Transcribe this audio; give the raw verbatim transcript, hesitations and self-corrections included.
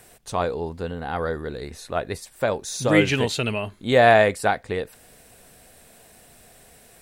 title than an Arrow release. Like, this felt so regional vi- cinema. Yeah, exactly. It